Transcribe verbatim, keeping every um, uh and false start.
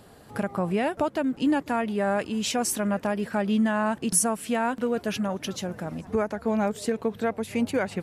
w Krakowie. Potem i Natalia, i siostra Natalii, Halina, i Zofia były też nauczycielkami. Była taką nauczycielką, która poświęciła się